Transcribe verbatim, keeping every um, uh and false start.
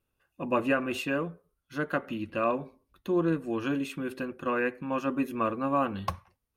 Obawiamy się, że kapitał, który włożyliśmy w ten projekt, może być zmarnowany